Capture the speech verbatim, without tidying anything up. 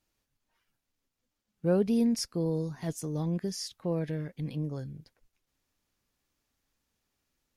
Rodian School has the longest corridor in England.